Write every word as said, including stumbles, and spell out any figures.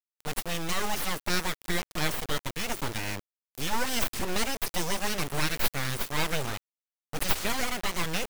which we know was your favorite fruit most about the beautiful game, Yuri is committed to delivering a great experience for everyone. With the show headed by their new